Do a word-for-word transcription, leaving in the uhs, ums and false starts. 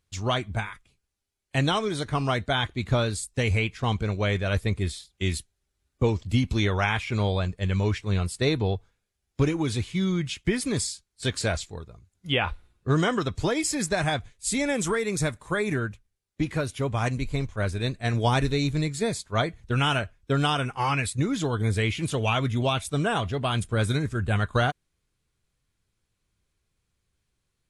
right back. And not only does it come right back because they hate Trump in a way that I think is is both deeply irrational and, and emotionally unstable, but it was a huge business success for them. Yeah. Remember, the places that have C N N's ratings have cratered because Joe Biden became president. And why do they even exist, right? They're not a they're not an honest news organization. So why would you watch them now? Joe Biden's president if you're a Democrat.